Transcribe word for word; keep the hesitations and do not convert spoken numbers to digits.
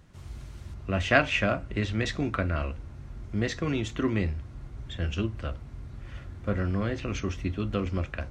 La xarxa és més que un canal, més que un instrument, sens dubte, però no és el substitut dels mercats.